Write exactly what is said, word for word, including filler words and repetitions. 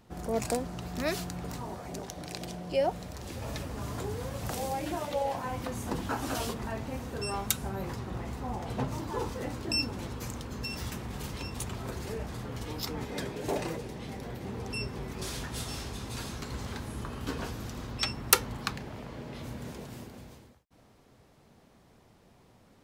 Corta. ¿Mm? ¿Qué? Oh, I know. I just I picked the wrong side for my phone.